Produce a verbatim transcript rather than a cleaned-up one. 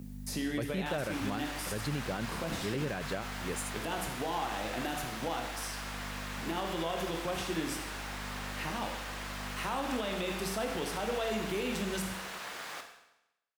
Waheeda Rahman, Rajinikanth, Ilaiyaraaja. S, that's why and that's what. Now the logical question is how? How do I make disciples? How do I engage in this